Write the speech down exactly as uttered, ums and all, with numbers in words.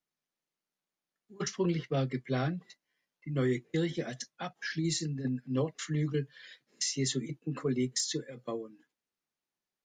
Ursprünglich war geplant, die neue Kirche als abschließenden Nordflügel des Jesuitenkollegs zu erbauen.